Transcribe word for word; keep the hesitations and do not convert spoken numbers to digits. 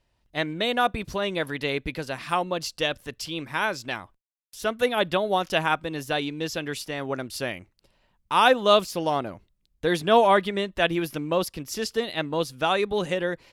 and may not be playing every day because of how much depth the team has now. Something I don't want to happen is that you misunderstand what I'm saying. I love Solano. There's no argument that he was the most consistent and most valuable hitter